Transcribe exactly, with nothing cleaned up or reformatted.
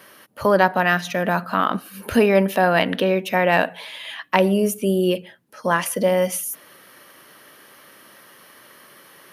pull it up on astro dot com, put your info in, get your chart out. I use the Placidus